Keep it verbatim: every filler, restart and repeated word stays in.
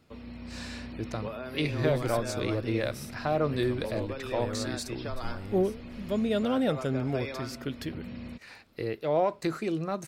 Utan i hög grad så är det här och nu eller tillbaka i historien. Och vad menar man egentligen med måltidskultur? Ja, till skillnad